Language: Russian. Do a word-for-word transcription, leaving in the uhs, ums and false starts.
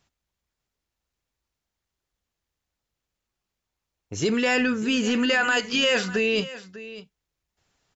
Земля любви, земля надежды.